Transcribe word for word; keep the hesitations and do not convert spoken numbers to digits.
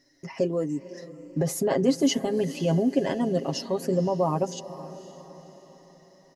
الحلوة دي، بس ما قدرتش اكمل فيها. ممكن انا من الاشخاص اللي ما بعرفش